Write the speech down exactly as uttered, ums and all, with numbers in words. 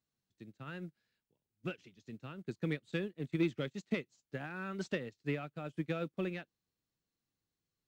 Just in time, well, virtually just in time, because coming up soon, M T V's Greatest Hits. Down the stairs to the archives we go, pulling out